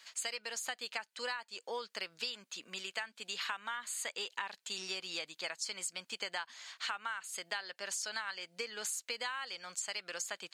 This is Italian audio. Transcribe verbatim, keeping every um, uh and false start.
Sarebbero stati catturati oltre venti militanti di Hamas e artiglieria, dichiarazioni smentite da Hamas e dal personale dell'ospedale. Non sarebbero stati